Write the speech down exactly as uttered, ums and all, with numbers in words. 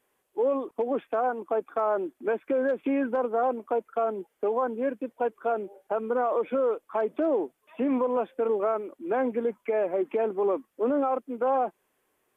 Ул сугыштан кайткан, Мәскәүгә съездлардан кайткан, туган жер дип кайткан, һәм менә ошо кайту символлаштырылган мәңгелеккә һәйкәл булып, уның артында